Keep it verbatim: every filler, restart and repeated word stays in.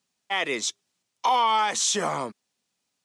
That is awesome!